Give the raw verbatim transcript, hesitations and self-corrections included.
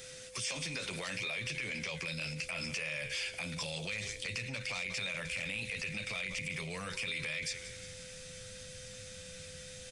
was something that they weren't allowed to do in Dublin and and uh, and Galway. It didn't apply to Letterkenny. It didn't apply to Gweedore or Killybegs.